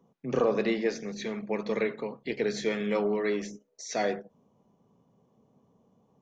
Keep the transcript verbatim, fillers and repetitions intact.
Rodríguez nació en Puerto Rico y creció en Lower East Side.